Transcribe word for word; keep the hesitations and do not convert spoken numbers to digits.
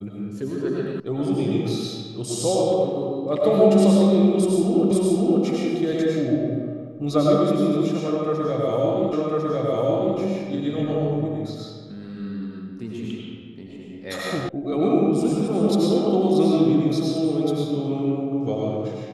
Você usa Linux? Eu uso Linux. Eu só. Atualmente eu só tenho Linux com Linux com Linux, que é tipo. Uns amigos meus me chamaram pra jogar Valorant, pra jogar Valorant, e ele não rola no Linux. Hum, entendi. Entendi. É. Os únicos momentos que eu não tô usando Linux são os momentos que eu tô no Valorant.